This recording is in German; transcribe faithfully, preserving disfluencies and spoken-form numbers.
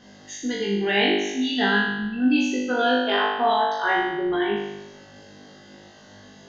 ist mit dem Grand Island Municipal Airport eingemeindet.